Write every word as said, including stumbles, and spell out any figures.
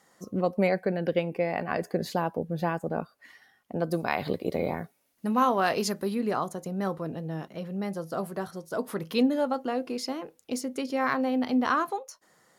wat meer kunnen drinken en uit kunnen slapen op een zaterdag. En dat doen we eigenlijk ieder jaar. Normaal uh, is er bij jullie altijd in Melbourne een uh, evenement dat het overdag dat het ook voor de kinderen wat leuk is. Hè? Is het dit jaar alleen in de avond?